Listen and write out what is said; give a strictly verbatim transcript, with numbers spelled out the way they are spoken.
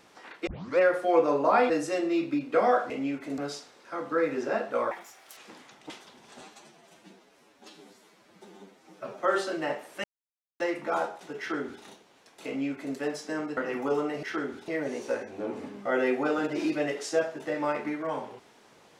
If therefore the light is in thee be dark, and you can miss, how great is that darkness? A person that thinks they've got the truth, can you convince them that are they willing to hear truth, hear anything? No. Are they willing to even accept that they might be wrong?